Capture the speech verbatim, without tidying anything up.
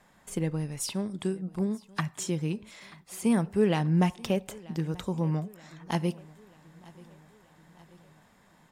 C'est l'abréviation de Bon à tirer. C'est un peu la maquette de votre roman avec